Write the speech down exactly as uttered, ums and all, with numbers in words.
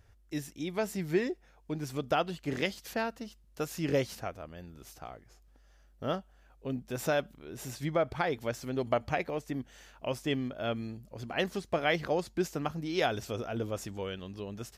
ist eh, was sie will und es wird dadurch gerechtfertigt, dass sie recht hat am Ende des Tages. Ne? Und deshalb ist es wie bei Pike, weißt du, wenn du bei Pike aus dem, aus dem, ähm, aus dem Einflussbereich raus bist, dann machen die eh alles, was, alle, was sie wollen und so. Und das,